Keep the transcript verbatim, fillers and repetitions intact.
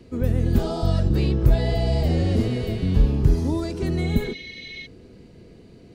Lord, we pray.